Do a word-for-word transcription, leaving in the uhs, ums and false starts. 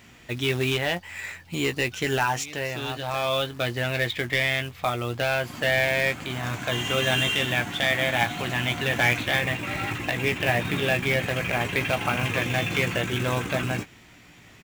लगी हुई है। ये देखिए लास्ट है यहाँ हाउस बजरंग रेस्टोरेंट फालूदा सेक। यहाँ कल्चो जाने के लिए लेफ्ट साइड है, रायपुर जाने के लिए राइट साइड है। अभी ट्रैफिक लगी है, सभी ट्रैफिक का पालन करना चाहिए, सभी लोग करना